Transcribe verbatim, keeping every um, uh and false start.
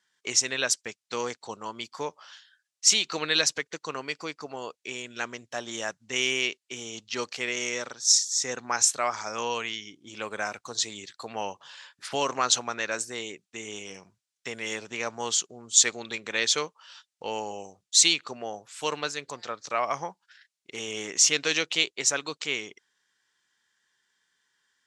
es en el aspecto económico. Sí, como en el aspecto económico y como en la mentalidad de eh, yo querer ser más trabajador y, y lograr conseguir como formas o maneras de, de tener, digamos, un segundo ingreso o sí, como formas de encontrar trabajo. Eh, siento yo que es algo que